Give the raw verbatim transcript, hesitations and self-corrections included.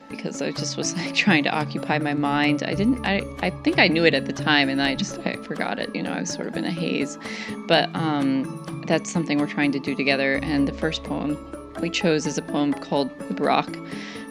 because I just was like trying to occupy my mind. I didn't, I, I think I knew it at the time and I just, I forgot it, you know, I was sort of in a haze, but um, that's something we're trying to do together. And the first poem we chose is a poem called The Brock,